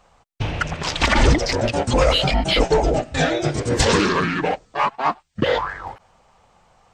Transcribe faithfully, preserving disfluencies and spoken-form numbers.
First shot.